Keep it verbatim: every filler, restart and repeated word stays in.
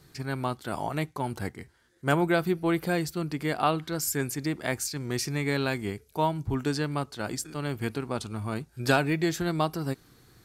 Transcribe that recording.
মেশিনের মাত্রা অনেক কম থাকে। ম্যামোগ্রাফি পরীক্ষায় স্তনটিকে আলট্রা সেন্সিটিভ এক্স-রে মেশিনে গায়ে লাগিয়ে কম ভোল্টেজের মাত্রা স্তনের ভেতর পাঠানো হয়, যার রেডিয়েশনের মাত্রা থাকে